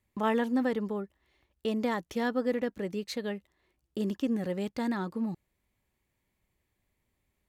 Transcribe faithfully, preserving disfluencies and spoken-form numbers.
വളർന്നുവരുമ്പോൾ എൻറെ അധ്യാപകരുടെ പ്രതീക്ഷകൾ എനിക്ക് നിറവേറ്റാനാകുമോ?